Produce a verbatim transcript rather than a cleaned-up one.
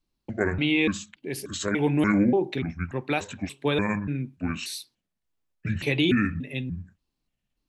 Para mí es, es, es algo nuevo que los microplásticos puedan pues, ingerir en,